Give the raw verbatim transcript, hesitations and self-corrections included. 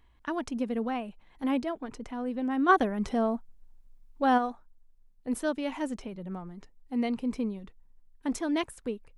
I want to give it away, and I don't want to tell even my mother until... Well, and Sylvia hesitated a moment, and then continued, until next week,